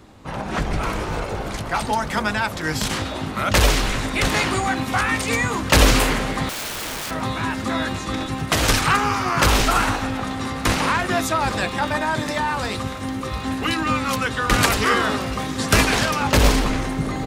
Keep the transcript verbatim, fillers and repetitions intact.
Got more coming after us. Huh? You think we wouldn't find you? Bastards! Ah! Behind us on, they're coming out of the alley. We run the liquor around here. Stay the hell out.